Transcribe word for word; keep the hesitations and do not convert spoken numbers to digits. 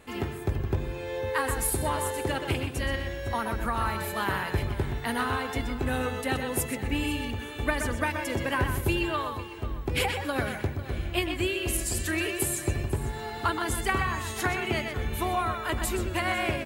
As a swastika painted on a pride flag. And I didn't know devils could be resurrected, but I feel Hitler in these streets. A mustache traded for a toupee.